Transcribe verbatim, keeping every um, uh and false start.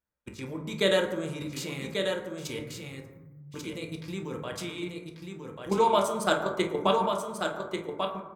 खंयची मुड्डी केल्यार तुवें ही रिक्षेंत केल्यार तुवें शेत म्हणजे तें इतली भरपाची इतली भरपाची उलो पासून सारको तेकोपा पासून सारको तेकोपाक